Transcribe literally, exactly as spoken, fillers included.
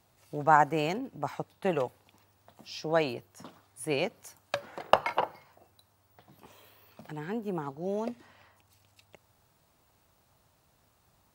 وبعدين بحط له شوية زيت. أنا عندي معجون